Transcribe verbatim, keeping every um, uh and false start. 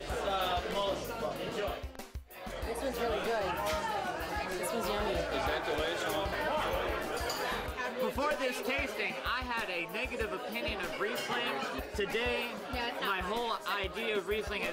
It's uh, most enjoy. This one's really good. This one's yummy. Is that delicious? Before this tasting, I had a negative opinion of Riesling. Today, yeah, my whole idea of Riesling